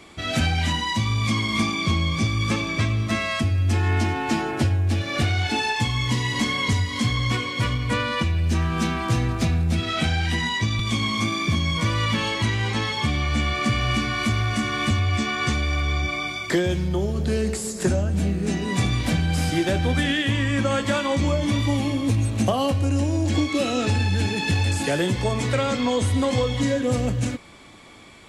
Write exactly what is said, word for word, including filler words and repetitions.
Que no te extrañe, si de tu vida ya no vuelvo a preocuparme, si al encontrarnos no volviera